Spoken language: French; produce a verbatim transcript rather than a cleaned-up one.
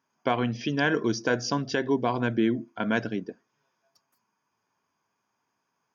par une finale au stade Santiago Bernabéu à Madrid.